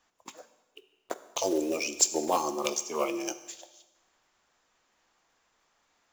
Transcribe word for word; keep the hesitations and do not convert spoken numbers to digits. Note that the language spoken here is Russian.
камень, ножницы, бумага на раздевание.